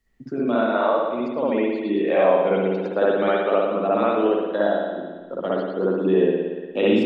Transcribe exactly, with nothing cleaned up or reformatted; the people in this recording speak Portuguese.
Isso em Manaus, principalmente, é obviamente a cidade mais próxima da Amazônia, né, da parte brasileira. É isso